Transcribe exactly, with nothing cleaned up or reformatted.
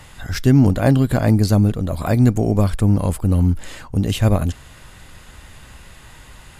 Stimmen und Eindrücke eingesammelt und auch eigene Beobachtungen aufgenommen. Und ich habe an